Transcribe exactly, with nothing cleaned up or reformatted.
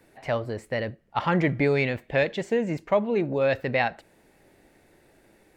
tells us that a one hundred billion of purchases is probably worth about